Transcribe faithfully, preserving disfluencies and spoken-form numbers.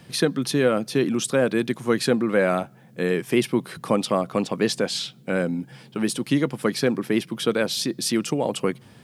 Eksempel til at, til at illustrere det, det kunne for eksempel være øh, Facebook kontra, kontra Vestas. Um, så hvis du kigger på for eksempel Facebook, så er deres C O to aftryk